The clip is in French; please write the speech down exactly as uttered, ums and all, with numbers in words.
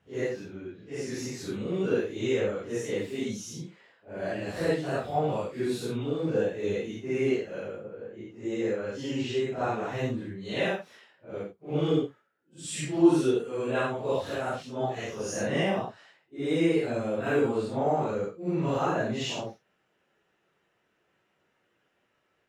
quête de de qu'est-ce que c'est que ce monde et heu, qu'est-ce qu'elle fait ici. Heu, elle va très vite apprendre que ce monde é était, heu, était, heu, dirigé par la Reine de Lumière, heu, qu'on suppose, heu, là encore très rapidement être sa mère et heu, malheureusement, heu, Umbra, la méchante